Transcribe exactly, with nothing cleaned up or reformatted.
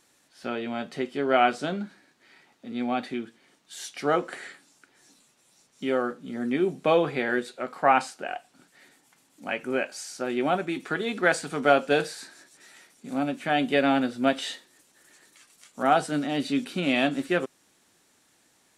So you want to take your rosin and you want to stroke your your new bow hairs across that like this. So you want to be pretty aggressive about this. You want to try and get on as much rosin as you can. If you have